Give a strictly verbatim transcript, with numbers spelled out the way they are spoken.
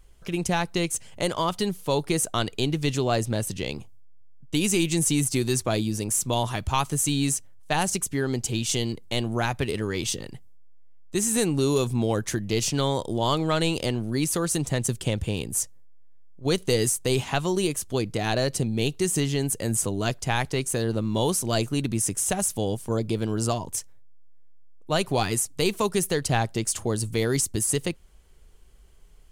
marketing tactics and often focus on individualized messaging. These agencies do this by using small hypotheses, fast experimentation, and rapid iteration. This is in lieu of more traditional, long-running, and resource-intensive campaigns. With this, they heavily exploit data to make decisions and select tactics that are the most likely to be successful for a given result. Likewise, they focus their tactics towards very specific